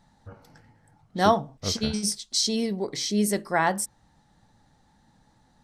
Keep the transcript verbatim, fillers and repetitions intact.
No, okay. she's she she's a grad